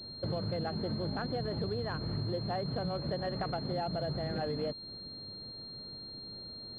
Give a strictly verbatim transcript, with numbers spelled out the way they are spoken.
Porque las circunstancias de su vida les ha hecho no tener capacidad para tener una vivienda.